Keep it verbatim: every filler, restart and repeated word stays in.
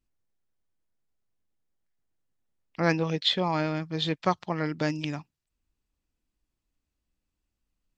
La nourriture, ouais, ouais. Bah, j'ai peur pour l'Albanie, là.